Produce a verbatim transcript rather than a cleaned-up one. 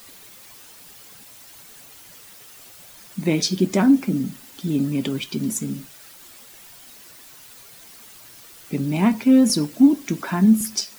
Welche Gedanken gehen mir durch den Sinn? Bemerke so gut du kannst,